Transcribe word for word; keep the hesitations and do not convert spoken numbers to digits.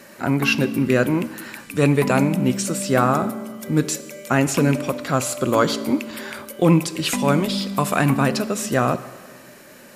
angeschnitten werden, werden wir dann nächstes Jahr mit einzelnen Podcasts beleuchten. Und ich freue mich auf ein weiteres Jahr.